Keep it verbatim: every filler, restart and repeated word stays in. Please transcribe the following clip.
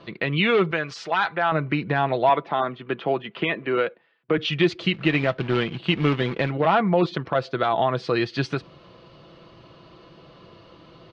And you have been slapped down and beat down a lot of times. You've been told you can't do it, but you just keep getting up and doing it. You keep moving. And what I'm most impressed about, honestly, is just this